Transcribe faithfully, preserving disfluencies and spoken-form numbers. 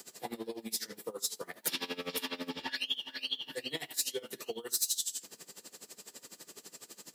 on the low Eastern first fret. Then next, you have the chorus